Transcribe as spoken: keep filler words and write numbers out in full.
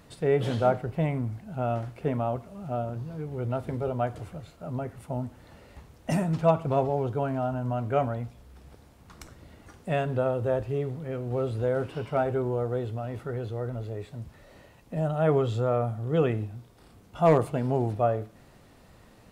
stage, and Doctor King uh, came out uh, with nothing but a microphone, a microphone and talked about what was going on in Montgomery, and uh, that he was there to try to uh, raise money for his organization. And I was uh, really powerfully moved by